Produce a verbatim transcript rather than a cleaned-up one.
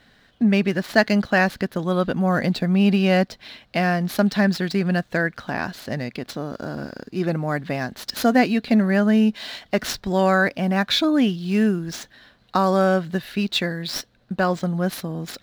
Maybe the second class gets a little bit more intermediate, and sometimes there's even a third class and it gets a, a, even more advanced, so that you can really explore and actually use all of the features, bells and whistles